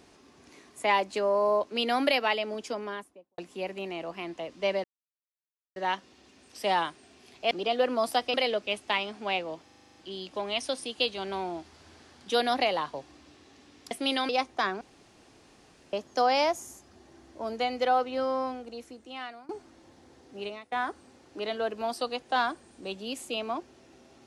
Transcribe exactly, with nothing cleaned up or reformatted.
O sea, yo, mi nombre vale mucho más que cualquier dinero, gente, de verdad. O sea, eh, miren lo hermosa que es lo que está en juego. Y con eso sí que yo no, yo no relajo. Es mi nombre, ya están. Esto es un Dendrobium griffithianum. Miren acá, miren lo hermoso que está, bellísimo.